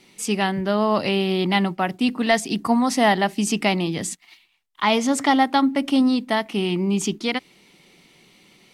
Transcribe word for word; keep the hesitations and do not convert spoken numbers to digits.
investigando eh, nanopartículas y cómo se da la física en ellas. A esa escala tan pequeñita que ni siquiera